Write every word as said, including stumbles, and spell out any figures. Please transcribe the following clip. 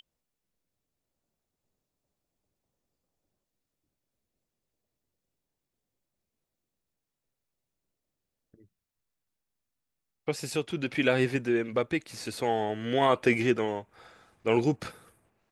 Je pense que c'est surtout depuis l'arrivée de Mbappé qu'ils se sont moins intégrés dans, dans le groupe.